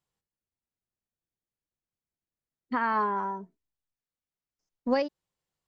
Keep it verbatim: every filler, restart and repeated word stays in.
हाँ, वही।